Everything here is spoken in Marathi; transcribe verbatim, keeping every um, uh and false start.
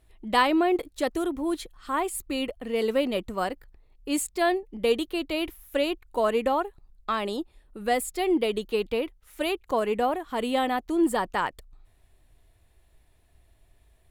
डायमंड चतुर्भुज high speed railway network, eastern dedicated freight corridor आणि वेस्टर्न डेडिकेटेड फ्रेट कॉरिडॉर हरियाणातून जातात.